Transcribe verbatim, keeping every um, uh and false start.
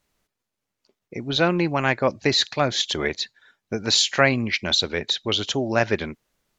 It was only when I got this close to it that the strangeness of it was at all evident.